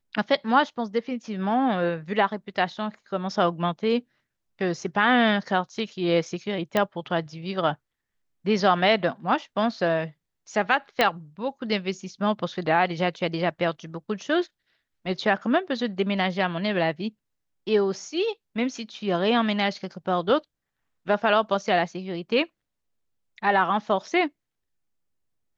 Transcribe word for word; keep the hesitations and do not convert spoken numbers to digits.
En fait, moi, je pense définitivement, euh, vu la réputation qui commence à augmenter, que c'est pas un quartier qui est sécuritaire pour toi d'y vivre désormais. Donc, moi, je pense euh, ça va te faire beaucoup d'investissements parce que là, déjà, tu as déjà perdu beaucoup de choses, mais tu as quand même besoin de déménager à mon avis. Et aussi, même si tu réemménages quelque part d'autre, il va falloir penser à la sécurité, à la renforcer.